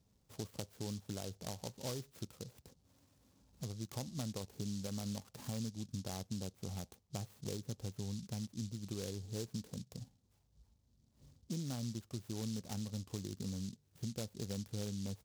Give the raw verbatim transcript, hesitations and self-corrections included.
Frustration vielleicht auch auf euch zutrifft. Aber wie kommt man dorthin, wenn man noch keine guten Daten dazu hat, was welcher Person ganz individuell helfen könnte? In meinen Diskussionen mit anderen KollegInnen sind das eventuell